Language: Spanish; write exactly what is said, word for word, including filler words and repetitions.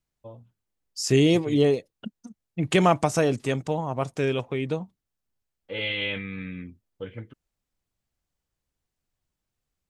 Sí, y, eh, ¿en qué más pasa el tiempo, aparte de los jueguitos? Em, por ejemplo,